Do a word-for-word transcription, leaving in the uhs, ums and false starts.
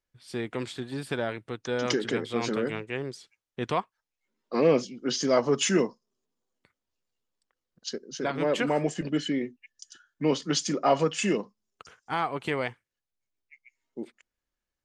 C'est, comme je te dis, c'est les Harry Potter, Que- que- Divergent, Ok, ouais. Hunger Games. Et toi? Ah, c'est l'aventure. C'est, c'est- La moi, moi, rupture? mon film préféré. Non, le style aventure. Ah, ok, ouais.